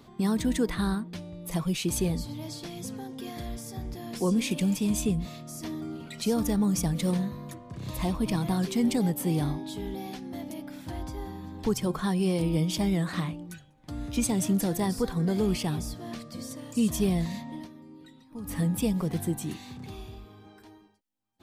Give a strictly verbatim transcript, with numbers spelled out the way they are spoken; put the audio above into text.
你要捉住它才会实现。我们始终坚信，只有在梦想中才会找到真正的自由。不求跨越人山人海，只想行走在不同的路上，遇见不曾见过的自己。